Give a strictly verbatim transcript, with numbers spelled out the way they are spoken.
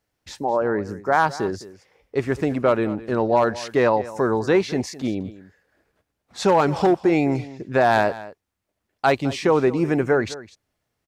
small areas of grasses, if you're thinking about it in, in a large-scale fertilization scheme. So I'm hoping that I can show that even a very